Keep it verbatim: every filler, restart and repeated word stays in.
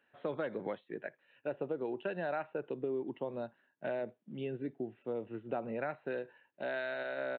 rasowego właściwie tak, rasowego uczenia. Rasy to były uczone języków z danej rasy